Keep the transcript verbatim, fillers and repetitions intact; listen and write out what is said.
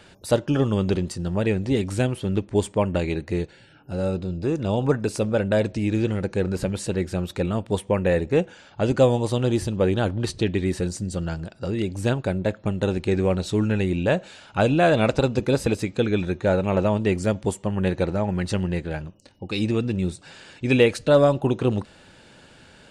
Circular ஒன்று வந்துருந்துச்சு. இந்த மாதிரி வந்து எக்ஸாம்ஸ் வந்து போஸ்ட்பாண்ட் ஆகியிருக்கு. அதாவது வந்து நவம்பர் டிசம்பர் ரெண்டாயிரத்தி இருபது நடக்க இருந்த செமஸ்டர் எக்ஸாம்ஸ்க்கு எல்லாம் போஸ்ட்பாண்ட் ஆகிருக்கு. அதுக்கு அவங்க சொன்ன ரீசன் பார்த்தீங்கன்னா அட்மினிஸ்ட்ரேட்டிவ் ரீசன்ஸ்னு சொன்னாங்க. அதாவது எக்ஸாம் கண்டக்ட் பண்ணுறதுக்கு எதுவான சூழ்நிலை இல்லை, அதில் அதை நடத்துறதுக்குள்ள சில சிக்கல்கள் இருக்குது, அதனால தான் வந்து எக்ஸாம் போஸ்ட்பான் பண்ணியிருக்கிறதா அவங்க மென்ஷன் பண்ணியிருக்கிறாங்க. ஓகே, இது வந்து நியூஸ். இதில் எக்ஸ்ட்ராவாக கொடுக்குற முக்